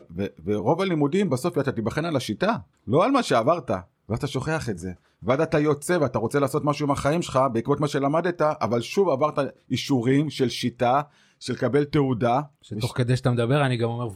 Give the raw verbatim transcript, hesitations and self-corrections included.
ו- ורוב הלימודים בסוף אתה תיבחן על השיטה, לא על מה שעברת, ואתה שוכח את זה. ועד אתה יוצא ואתה רוצה לעשות משהו עם החיים שלך, בעקבות מה שלמדת, אבל שוב עברת אישורים של שיטה, של קבל תעודה. שתוך כדי שאתה מדבר, אני גם אומר,